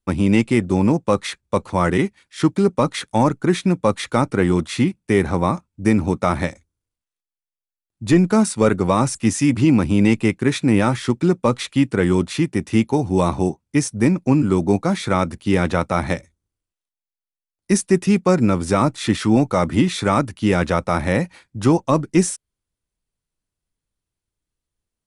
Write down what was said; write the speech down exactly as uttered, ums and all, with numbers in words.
महीने के दोनों पक्ष पखवाड़े शुक्ल पक्ष और कृष्ण पक्ष का त्रयोदशी तेरहवां दिन होता है। जिनका स्वर्गवास किसी भी महीने के कृष्ण या शुक्ल पक्ष की त्रयोदशी तिथि को हुआ हो, इस दिन उन लोगों का श्राद्ध किया जाता है। इस तिथि पर नवजात शिशुओं का भी श्राद्ध किया जाता है, जो अब इस